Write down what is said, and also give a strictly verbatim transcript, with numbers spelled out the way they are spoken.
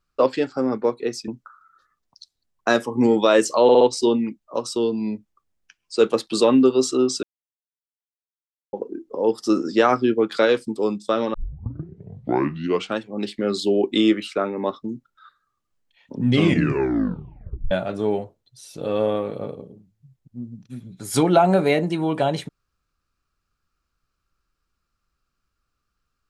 Auf jeden Fall mal Bock, Acing. Einfach nur, weil es auch so ein, auch so ein, so etwas Besonderes ist. Auch Jahre übergreifend und weil man weil die wahrscheinlich auch nicht mehr so ewig lange machen. Und, nee. Ähm, ja, also das, äh, so lange werden die wohl gar nicht